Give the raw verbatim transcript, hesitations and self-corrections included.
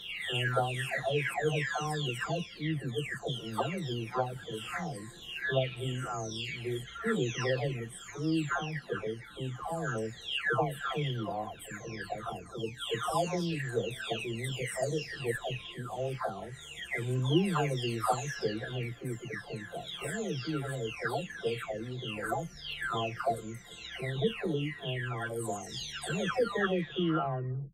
And um, I, I have found it quite easy just to simply one of these lots at a time. Let the, um, the students go ahead and exclude constables, exclude caramels, without changing the lots and things like that. So the, the problem exists that we need to edit this S T L file and remove one of these boxes and then see if we can change that. So what I'm going to do is I'm going to select this by using the left mouse button and hit delete and now they run. I'm going to switch over to um,